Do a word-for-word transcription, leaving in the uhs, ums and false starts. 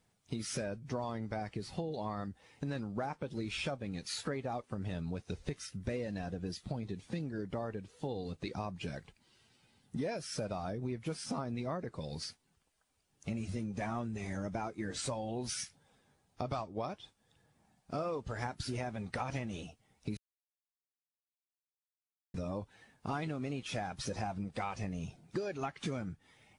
he said, drawing back his whole arm, and then rapidly shoving it straight out from him with the fixed bayonet of his pointed finger darted full at the object. "Yes," said I, "we have just signed the articles." "Anything down there about your souls?" "About what?" "Oh, perhaps you haven't got any," he said. "Though I know many chaps that haven't got any. Good luck to 'em.